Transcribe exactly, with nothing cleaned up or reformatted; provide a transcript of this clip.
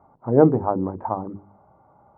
I am behind my time.